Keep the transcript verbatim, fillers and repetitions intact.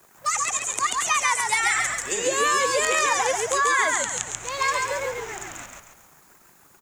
Yeah, yeah, it's fun.